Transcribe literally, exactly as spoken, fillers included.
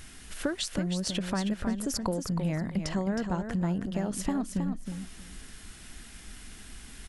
First thing was to find the Princess Goldenhair and tell her about the Nightingale's fountain.